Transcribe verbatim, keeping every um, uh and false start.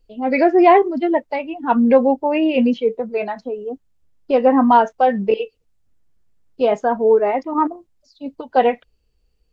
हाँ, बिकॉज यार मुझे लगता है कि हम लोगों को ही इनिशिएटिव लेना चाहिए कि अगर हम आसपास देख कि ऐसा हो रहा है तो हम इस चीज को करेक्ट